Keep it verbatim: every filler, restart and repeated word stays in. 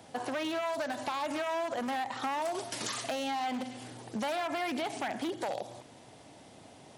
a three-year-old and a five-year-old, and they're at home, and they are very different people.